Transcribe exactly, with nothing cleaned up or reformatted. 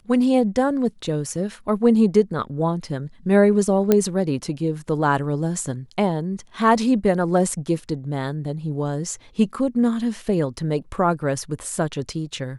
When he had done with Joseph, or when he did not want him, Mary was always ready to give the latter a lesson. And, had he been a less gifted man than he was, he could not have failed to make progress with such a teacher.